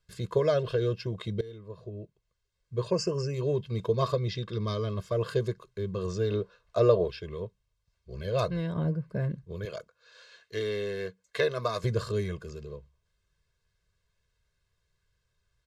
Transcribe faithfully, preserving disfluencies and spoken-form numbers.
לפי כל ההנחיות שהוא קיבל וכו', בחוסר זהירות מקומה חמישית למעלה נפל חבק ברזל על הראש שלו, הוא נהרג. נהרג, כן. הוא נהרג. כן, המעביד אחראי על כזה דבר.